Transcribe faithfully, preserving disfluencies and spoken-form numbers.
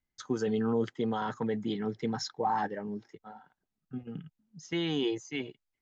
scusami, in un'ultima, come dire, un'ultima squadra, un'ultima... Mm, sì, sì.